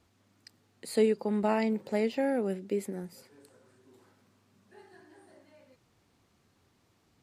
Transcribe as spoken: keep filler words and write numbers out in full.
So you combine pleasure with business.